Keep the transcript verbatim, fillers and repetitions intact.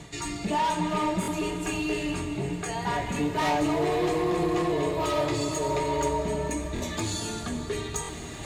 Gabung siji dadi banyu.